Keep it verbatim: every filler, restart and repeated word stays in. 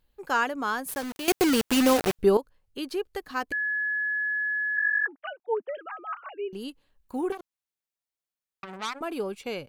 કાળમાં સંકેત લિપિનો ઉપયોગ ઇજિપ્ત ખાતે કોતરવામાં આવેલી ગૂઢ જાણવા મળ્યો છે.